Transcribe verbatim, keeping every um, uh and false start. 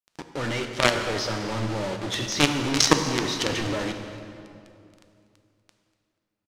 ornate fireplace on one wall, which had seen recent use judging by the